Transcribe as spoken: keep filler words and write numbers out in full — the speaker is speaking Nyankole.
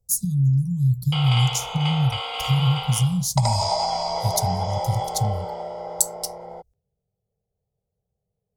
kusanga n'orwakana n'ekihundu tihariho kuza ahaishomero ekyo niba ntarikukimanya.